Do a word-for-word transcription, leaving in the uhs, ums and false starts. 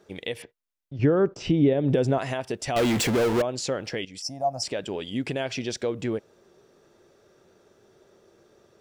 If your T M does not have to tell you to go run certain trades, you see it on the schedule, you can actually just go do it.